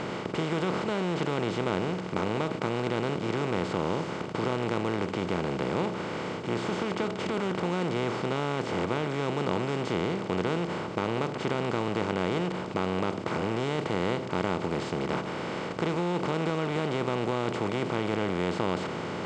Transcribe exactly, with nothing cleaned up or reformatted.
비교적 흔한 질환이지만 망막박리라는 이름에서 불안감을 느끼게 하는데요. 이 수술적 치료를 통한 예후나 재발 위험은 없는지 오늘은 망막질환 가운데 하나인 망막박리에 대해 알아보겠습니다. 그리고 건강을 위한 예방과 조기 발견을 위해서